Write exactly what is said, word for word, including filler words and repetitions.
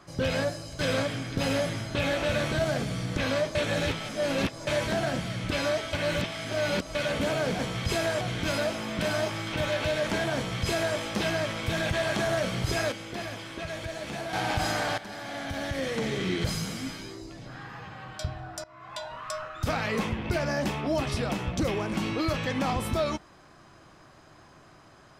Hey, Billy, what you doing? Looking all smooth.